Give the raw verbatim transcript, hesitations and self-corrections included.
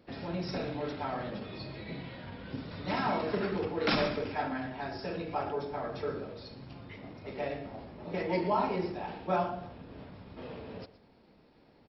twenty-seven horsepower engines. Now, a typical forty-five foot catamaran has seventy-five horsepower turbos. Okay? Okay, well, why is that? Well,